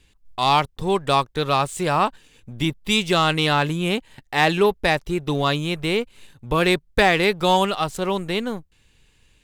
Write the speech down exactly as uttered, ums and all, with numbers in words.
Ortho doctor आसेआ दित्ती जाने आह्‌लियें एलोपैथी दोआइयें दे बड़े भैड़े गौण असर होंदे न।